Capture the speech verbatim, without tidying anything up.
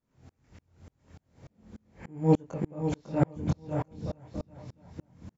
музыка попса